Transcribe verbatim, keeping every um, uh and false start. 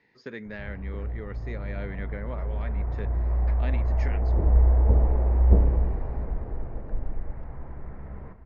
sitting there and you're you're a C I O and you're going, right, well, I need to I need to transform.